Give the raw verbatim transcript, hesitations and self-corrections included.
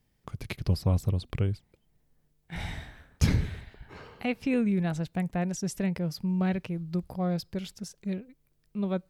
kad iki kitos vasaros praeis. I feel you, nes aš penktadienį susitrenkiau smarkiai du kojos pirštus ir, nu, vat,